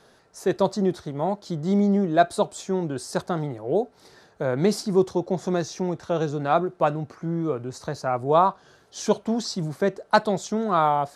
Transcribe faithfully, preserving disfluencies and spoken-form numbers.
Cet antinutriment qui diminue l'absorption de certains minéraux. Euh, mais si votre consommation est très raisonnable, pas non plus de stress à avoir, surtout si vous faites attention à